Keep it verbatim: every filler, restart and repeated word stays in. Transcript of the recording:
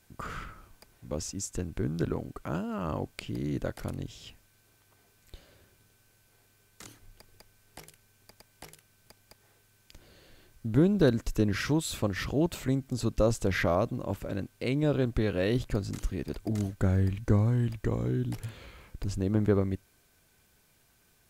Was ist denn Bündelung? Ah, okay, da kann ich... Bündelt den Schuss von Schrotflinten, sodass der Schaden auf einen engeren Bereich konzentriert wird. Oh, geil, geil, geil. Das nehmen wir aber mit